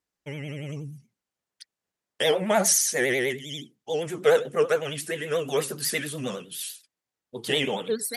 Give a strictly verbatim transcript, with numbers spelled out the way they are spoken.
É uma série onde o pra- o protagonista ele não gosta dos seres humanos, o que é irônico.